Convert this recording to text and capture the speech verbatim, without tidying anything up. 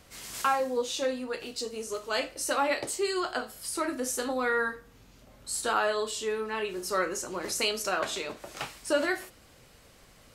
I will show you what each of these look like. So I got two of sort of the similar style shoe, not even sort of the similar, same style shoe. So they're